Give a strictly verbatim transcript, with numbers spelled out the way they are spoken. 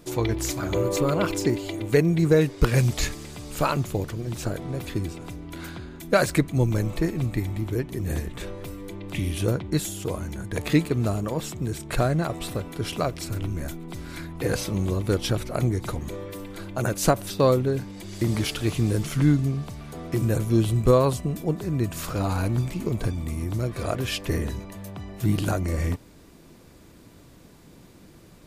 Folge zweihundertzweiundachtzig. Wenn die Welt brennt. Verantwortung in Zeiten der Krise. Ja, es gibt Momente, in denen die Welt innehält. Dieser ist so einer. Der Krieg im Nahen Osten ist keine abstrakte Schlagzeile mehr. Er ist in unserer Wirtschaft angekommen. An der Zapfsäule, in gestrichenen Flügen, in nervösen Börsen und in den Fragen, die Unternehmer gerade stellen. Wie lange hält